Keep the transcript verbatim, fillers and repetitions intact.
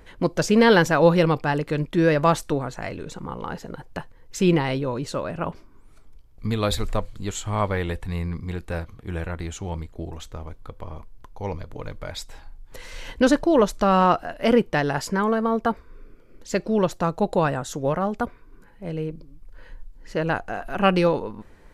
Mutta sinällänsä ohjelmapäällikön työ ja vastuuhan säilyy samanlaisena, että siinä ei ole iso ero. Millaiselta, jos haaveilet, niin miltä Yle Radio Suomi kuulostaa vaikkapa kolmen vuoden päästä? No se kuulostaa erittäin läsnä olevalta. Se kuulostaa koko ajan suoralta. Eli siellä radio